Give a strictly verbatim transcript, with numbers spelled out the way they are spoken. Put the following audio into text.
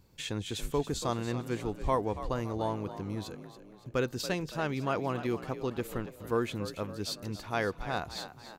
just focus on an individual part while playing along with the music. But at the same time, you might want to do a couple of different versions of this entire pass.